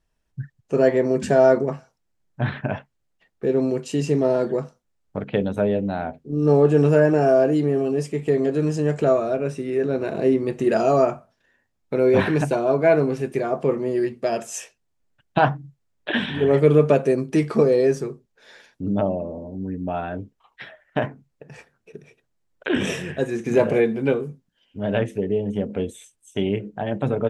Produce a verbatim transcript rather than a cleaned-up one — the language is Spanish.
Tragué mucha agua, pero muchísima agua. Porque no sabías nadar. No, yo no sabía nadar y mi hermano es que, que venga, yo le enseño a clavar así de la nada y me tiraba. Cuando veía que me estaba ahogando, pues se tiraba por mí, y parce. Yo me acuerdo patentico de eso. No, muy mal. Así es que se aprende, ¿no? Mala experiencia, pues sí, a mí me pasó algo